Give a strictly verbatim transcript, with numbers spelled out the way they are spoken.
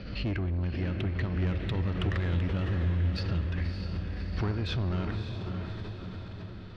Giro inmediato y cambiar toda tu realidad en un instante. Puede sonar